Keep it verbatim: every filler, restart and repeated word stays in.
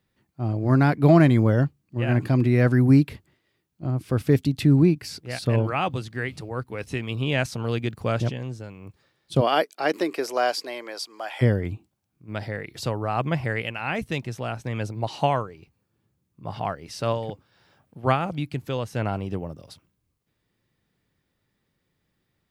Uh, we're not going anywhere. We're yeah. going to come to you every week uh, for fifty-two weeks. Yeah, so, and Rob was great to work with. I mean, he asked some really good questions. Yep. and So I, I think his last name is Meharry. Meharry. So Rob Meharry. And I think his last name is Meharry. Meharry. So, okay. Rob, you can fill us in on either one of those.